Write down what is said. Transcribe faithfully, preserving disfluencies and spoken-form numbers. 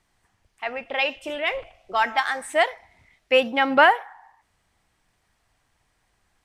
Have it right, children? Got the answer? Page number